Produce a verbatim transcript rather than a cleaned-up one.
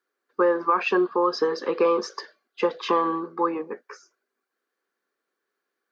with Russian forces against Chechen Boyeviks.